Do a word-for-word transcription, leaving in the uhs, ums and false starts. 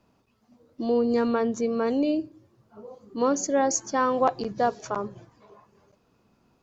mu nyama nzima ni monstrous cyangwa idapfa